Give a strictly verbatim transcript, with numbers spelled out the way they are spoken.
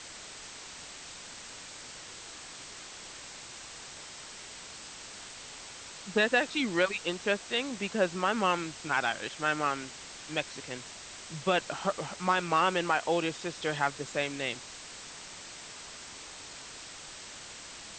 That's actually really interesting because my mom's not Irish. My mom's Mexican. But her, my mom and my older sister have the same name.